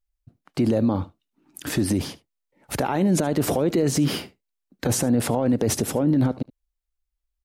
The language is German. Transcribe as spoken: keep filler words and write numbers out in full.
Dilemma für sich. Auf der einen Seite freut er sich, dass seine Frau eine beste Freundin hat,